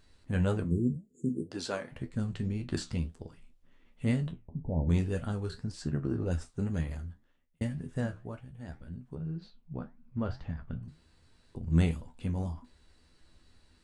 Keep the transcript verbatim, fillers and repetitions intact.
In another mood, he would desire to come to me disdainfully, and tell me that I was considerably less than a man, and that what had happened was what must happen. The male came along.